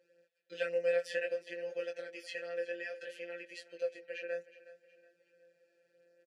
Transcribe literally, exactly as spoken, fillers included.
La numerazione continua quella tradizionale delle altre finali disputate in precedenza.